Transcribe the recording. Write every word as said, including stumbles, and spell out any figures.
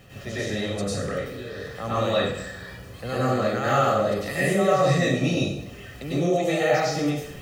They say the ambulance are break. I'm like, and I'm like, nah, like, any of y'all hit me. And you won't be asking me,